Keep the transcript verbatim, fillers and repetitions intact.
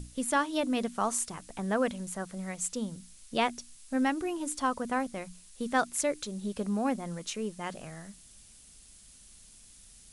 He saw he had made a false step and lowered himself in her esteem. Yet, remembering his talk with Arthur, he felt certain he could more than retrieve that error.